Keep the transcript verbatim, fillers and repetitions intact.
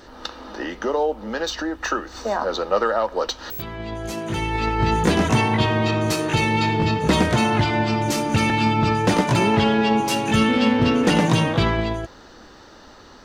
The good old Ministry of Truth yeah. as another outlet.